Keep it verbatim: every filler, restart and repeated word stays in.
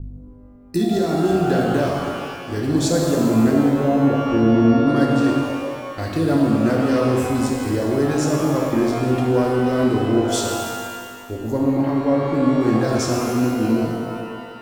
Idi Amin Dada yali musajja munnayuganda omumagye ate era munnabyabufuzi eyaweerezako nga pulezidenti wa Uganda owookusatu okuva mu mwaka gwa lukumi mu lwenda nsanvu mu gumu